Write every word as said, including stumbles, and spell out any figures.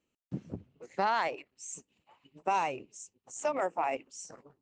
Vibes. Vibes. Summer vibes.